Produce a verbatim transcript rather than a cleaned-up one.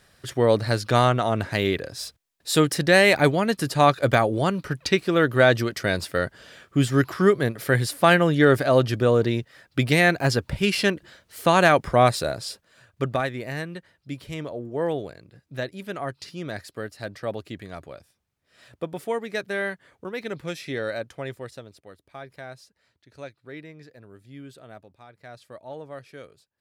World has gone on hiatus. So today I wanted to talk about one particular graduate transfer whose recruitment for his final year of eligibility began as a patient, thought-out process, but by the end became a whirlwind that even our team experts had trouble keeping up with. But before we get there, we're making a push here at twenty-four seven Sports Podcasts to collect ratings and reviews on Apple Podcasts for all of our shows.